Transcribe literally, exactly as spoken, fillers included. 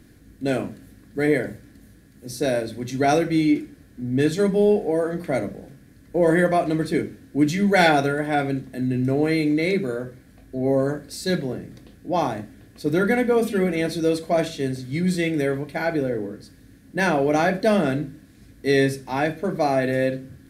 No, right here. It says, would you rather be miserable or incredible? Or here about number two. Would you rather have an, an annoying neighbor or sibling? Why? So they're going to go through and answer those questions using their vocabulary words. Now, what I've done is I've provided